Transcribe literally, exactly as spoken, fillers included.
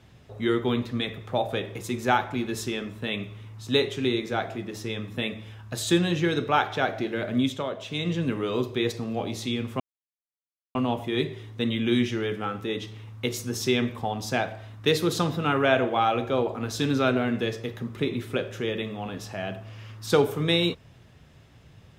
you're going to make a profit. It's exactly the same thing. It's literally exactly the same thing. As soon as you're the blackjack dealer and you start changing the rules based on what you see in front of you, then you lose your advantage. It's the same concept. This was something I read a while ago, and as soon as I learned this, it completely flipped trading on its head. So for me,